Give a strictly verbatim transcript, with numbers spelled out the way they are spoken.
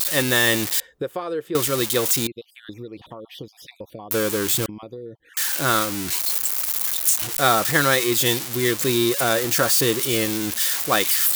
And then the father feels really guilty that he was really harsh as a single father. There's no mother. Um, uh, paranoia agent weirdly uh, interested in like